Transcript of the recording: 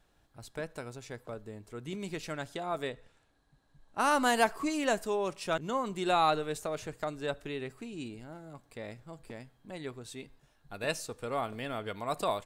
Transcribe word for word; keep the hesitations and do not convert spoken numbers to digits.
Aspetta, cosa c'è qua dentro? Dimmi che c'è una chiave. Ah, ma era qui la torcia, non di là dove stavo cercando di aprire. Qui. Ah, ok, ok, meglio così. Adesso però almeno abbiamo la torcia.